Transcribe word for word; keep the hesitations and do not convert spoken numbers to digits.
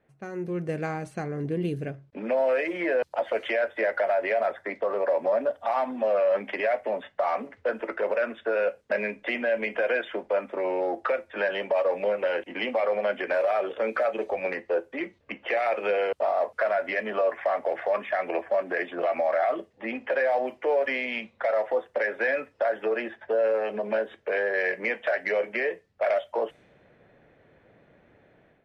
Standul de la Salon du Livre. Noi, Asociația Canadiană a Scriitorilor Români, am închiriat un stand pentru că vrem să menținem interesul pentru cărțile în limba română și limba română în general în cadrul comunității, chiar a canadienilor francofoni și anglofoni de aici de la Montreal. Dintre autorii care au fost prezenți, aș dori să numesc pe Mircea Gheorghe, care a scos